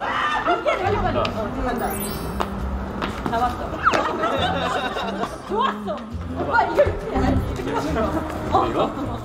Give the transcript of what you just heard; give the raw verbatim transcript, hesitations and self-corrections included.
빨리 빨리. 어, 간다. 잡았어. 좋았어. 오빠 이거 이렇게 하는 거. 어. 이거?